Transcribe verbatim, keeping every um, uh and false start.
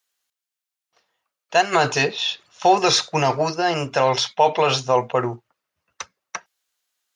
Tanmateix, fou desconeguda entre els pobles del Perú.